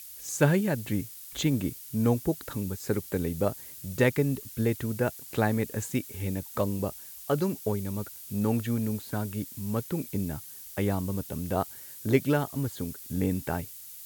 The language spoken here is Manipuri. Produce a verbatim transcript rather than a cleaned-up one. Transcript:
ꯁꯍꯌꯗ꯭ꯔꯤ ꯆꯤꯡꯒꯤ ꯅꯣꯡꯄꯣꯛ ꯊꯪꯕ ꯁꯔꯨꯛꯇ ꯂꯩꯕ ꯗꯦꯛꯀꯥꯟ ꯄ꯭ꯂꯦꯇꯨꯗ ꯀ꯭ꯂꯥꯏꯃꯦꯠ ꯑꯁꯤ ꯍꯦꯟꯅ ꯀꯪꯕ ꯑꯗꯨꯝ ꯑꯣꯏꯅꯃꯛ ꯅꯣꯡꯖꯨ ꯅꯨꯡꯁꯥꯒꯤ ꯃꯇꯨꯡ ꯏꯟꯅ ꯑꯌꯥꯝꯕ ꯃꯇꯝꯗ ꯂꯤꯛꯂꯥ ꯑꯃꯁꯨꯡ ꯂꯦꯟ ꯇꯥꯏ꯫